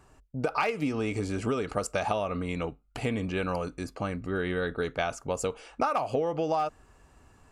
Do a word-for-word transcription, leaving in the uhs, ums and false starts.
the Ivy League has just really impressed the hell out of me. You know, Penn in general is playing very, very great basketball. So not a horrible lot.